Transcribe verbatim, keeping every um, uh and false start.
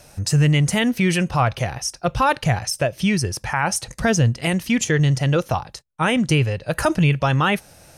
To the Nintendo Fusion Podcast, a podcast that fuses past, present, and future Nintendo thought. I'm David, accompanied by my